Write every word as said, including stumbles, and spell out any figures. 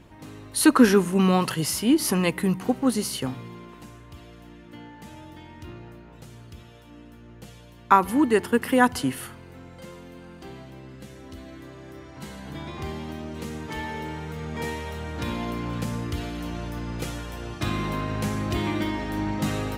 Ce que je vous montre ici, ce n'est qu'une proposition. À vous d'être créatif.